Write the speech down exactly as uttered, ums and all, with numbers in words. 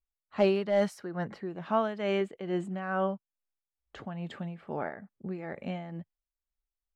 hiatus. We went through the holidays. It is now twenty twenty-four. We are in